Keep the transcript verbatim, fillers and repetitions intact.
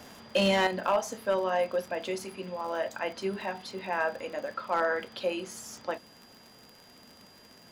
And I also feel like with my Josephine wallet, I do have to have another card case, like